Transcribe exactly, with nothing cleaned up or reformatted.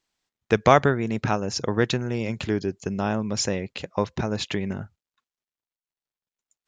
The Barberini Palace originally included the Nile mosaic of Palestrina.